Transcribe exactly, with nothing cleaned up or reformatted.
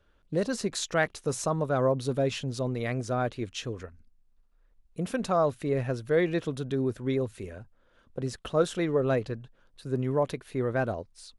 Let us extract the sum of our observations on the anxiety of children. Infantile fear has very little to do with real fear, but is closely related to the neurotic fear of adults.